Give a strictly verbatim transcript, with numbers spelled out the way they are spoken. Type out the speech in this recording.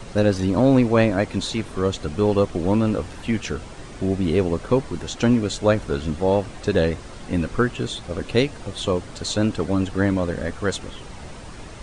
That is the only way I can see for us to build up a woman of the future who will be able to cope with the strenuous life that is involved today in the purchase of a cake of soap to send to one's grandmother at Christmas.